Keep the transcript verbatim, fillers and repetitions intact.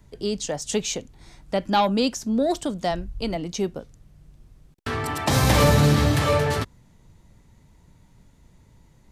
age restriction that now makes most of them ineligible.